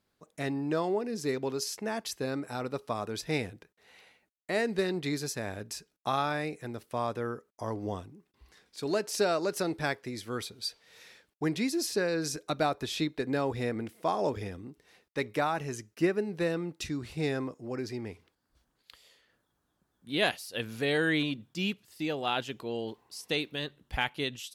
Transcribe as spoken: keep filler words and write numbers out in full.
and no one is able to snatch them out of the Father's hand. And then Jesus adds, I and the Father are one. So let's uh, let's unpack these verses. When Jesus says about the sheep that know him and follow him, that God has given them to him, what does he mean? Yes, a very deep theological statement packaged